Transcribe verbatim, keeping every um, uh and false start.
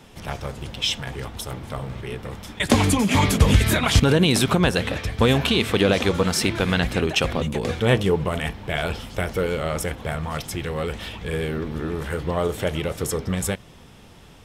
Tehát addig ismeri abszolút a Honvédot. Na de nézzük a mezeket. Vajon ki fogy a legjobban a szépen menetelő csapatból? Legjobban Eppel, tehát az Eppel Marciról feliratozott mezek.